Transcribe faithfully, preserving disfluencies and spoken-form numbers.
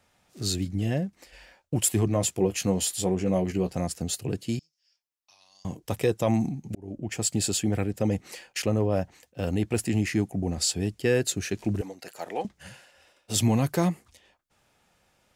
z Vídně, úctyhodná společnost založená už v devatenáctém století. Také tam budou účastní se svými raditami členové nejprestižnějšího klubu na světě, což je klub de Monte Carlo z Monaka.